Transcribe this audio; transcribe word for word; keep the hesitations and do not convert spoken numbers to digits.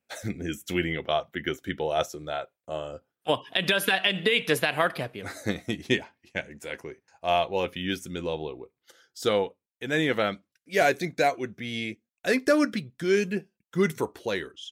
is tweeting about because people asked him that. Uh, well, and does that, and Nate, does that hard cap you? yeah, yeah, exactly. Uh, well, if you use the mid-level, it would. So in any event, yeah, I think that would be, I think that would be good, good for players.